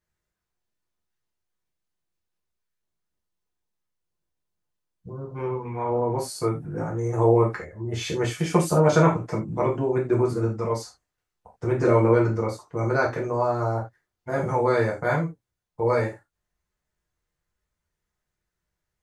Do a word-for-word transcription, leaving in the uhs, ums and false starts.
مم، هو بص، يعني هو ك- مش مش فيش فرصة أوي، عشان أنا كنت برضه مدي جزء للدراسة. كنت مدي الأولوية للدراسة، كنت بعملها كأنه هو- فاهم، هواية، فاهم، هواية.